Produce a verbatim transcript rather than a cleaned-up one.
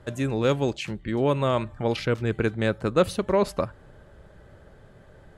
Один левел чемпиона, волшебные предметы. Да все просто.